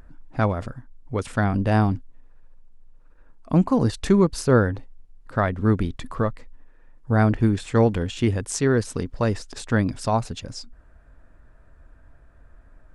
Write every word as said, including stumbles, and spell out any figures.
however, was frowned down. "Uncle is too absurd," cried Ruby to Crook, round whose shoulders she had seriously placed the string of sausages.